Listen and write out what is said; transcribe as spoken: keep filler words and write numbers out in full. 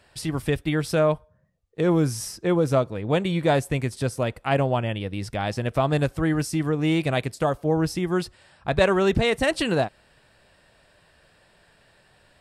receiver fifty or so. It was it was ugly. When do you guys think it's just like, I don't want any of these guys? And if I'm in a three receiver league and I could start four receivers, I better really pay attention to that.